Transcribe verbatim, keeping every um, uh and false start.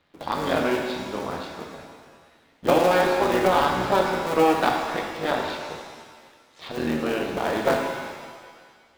광야를 진동하시거든 여호와의 소리가 암사슴으로 납득케 하시고 살림을 맑게